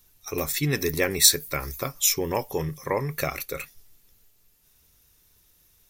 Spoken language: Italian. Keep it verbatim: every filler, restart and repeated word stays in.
Alla fine degli anni settanta suonò con Ron Carter.